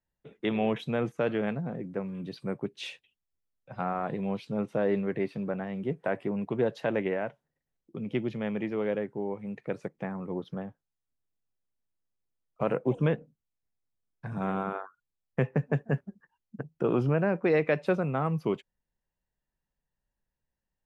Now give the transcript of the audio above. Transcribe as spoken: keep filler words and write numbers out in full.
Emotional सा जो है ना एकदम, जिसमें कुछ, हाँ इमोशनल सा इनविटेशन बनाएंगे ताकि उनको भी अच्छा लगे यार। उनकी कुछ मेमोरीज वगैरह को हिंट कर सकते हैं हम लोग उसमें। और उसमें, हाँ तो उसमें ना कोई एक अच्छा सा नाम सोच।